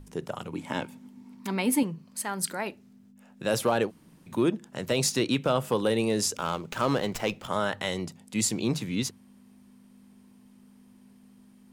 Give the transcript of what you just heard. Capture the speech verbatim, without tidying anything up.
the data we have. Amazing. Sounds great. That's right. Good. And thanks to I P A for letting us um, come and take part and do some interviews.